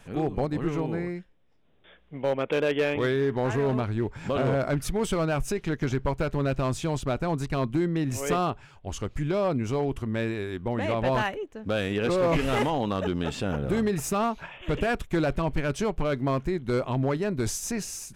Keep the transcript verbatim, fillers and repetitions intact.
Oh, bon début bonjour. de journée. Bon matin, la gang. Oui, bonjour, Allô. Mario. Bonjour. Euh, un petit mot sur un article que j'ai porté à ton attention ce matin. On dit qu'en deux mille cent, oui. on sera plus là, nous autres, mais bon, ben, il va y avoir... peut-être. Ben, il reste plus grand monde en deux mille cent. Là. deux mille cent, peut-être que la température pourrait augmenter de, en moyenne de six